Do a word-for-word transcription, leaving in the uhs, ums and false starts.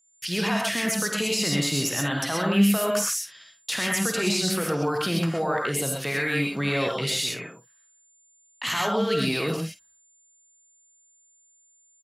If you have transportation issues, and I'm telling you folks, transportation for the working poor is a very real issue. How will you